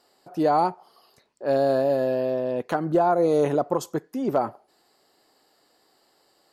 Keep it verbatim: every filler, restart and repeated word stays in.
a eh, cambiare la prospettiva